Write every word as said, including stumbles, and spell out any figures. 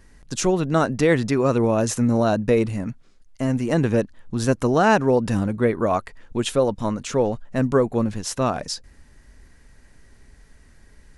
The troll did not dare to do otherwise than the lad bade him, and the end of it was that the lad rolled down a great rock, which fell upon the troll and broke one of his thighs.